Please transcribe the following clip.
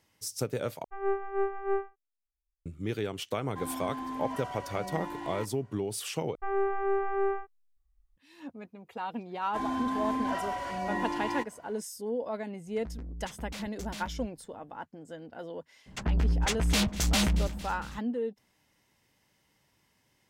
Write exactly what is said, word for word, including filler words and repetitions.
das Z D F Miriam Steimer gefragt, ob der Parteitag also bloß Show ist. Mit einem klaren Ja beantworten. Also beim Parteitag ist alles so organisiert, dass da keine Überraschungen zu erwarten sind. Also eigentlich alles, was dort verhandelt